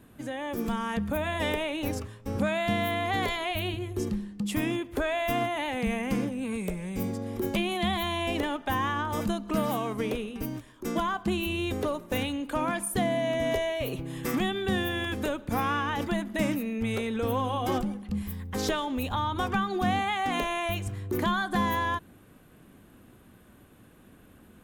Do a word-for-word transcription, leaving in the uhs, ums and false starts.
Deserve my praise, praise, true praise. It ain't about the glory, what people think or say. Remove the pride within me, Lord. Show me all my wrong ways, 'cause I